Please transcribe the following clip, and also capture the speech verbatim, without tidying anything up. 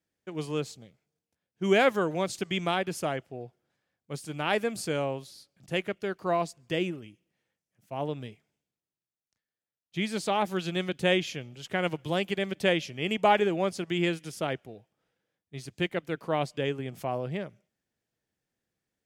that was listening. Whoever wants to be my disciple must deny themselves and take up their cross daily and follow me. Jesus offers an invitation, just kind of a blanket invitation. Anybody that wants to be his disciple needs to pick up their cross daily and follow him.